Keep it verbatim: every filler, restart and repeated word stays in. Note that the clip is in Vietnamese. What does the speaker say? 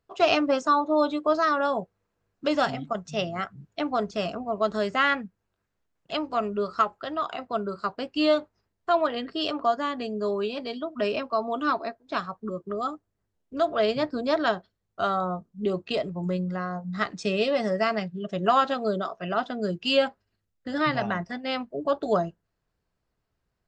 cho em về sau thôi chứ có sao đâu. Bây giờ em còn trẻ, em còn trẻ, em còn còn thời gian, em còn được học cái nọ, em còn được học cái kia. Xong rồi đến khi em có gia đình rồi ấy, đến lúc đấy em có muốn học em cũng chả học được nữa. Lúc đấy nhất, thứ nhất là ờ, điều kiện của mình là hạn chế về thời gian này, là phải lo cho người nọ, phải lo cho người kia. Thứ hai là bản Vâng. thân em cũng có tuổi,